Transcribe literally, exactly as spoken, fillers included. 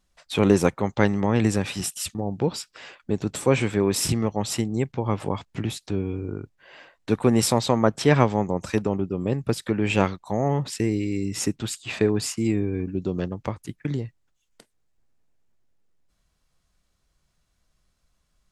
sur les accompagnements et les investissements en bourse, mais toutefois, je vais aussi me renseigner pour avoir plus de, de connaissances en matière avant d'entrer dans le domaine, parce que le jargon, c'est, c'est tout ce qui fait aussi euh, le domaine en particulier.